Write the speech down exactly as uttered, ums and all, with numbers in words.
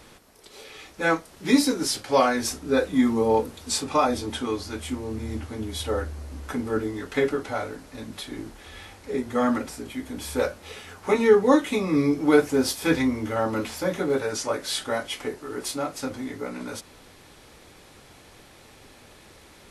Now, these are the supplies that you will, supplies and tools that you will need when you start converting your paper pattern into a garment that you can fit. When you're working with this fitting garment, think of it as like scratch paper. It's not something you're going to necessarily